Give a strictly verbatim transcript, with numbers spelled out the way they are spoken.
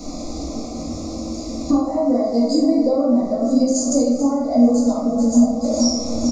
However, the Cuban government refused to take part and was not represented.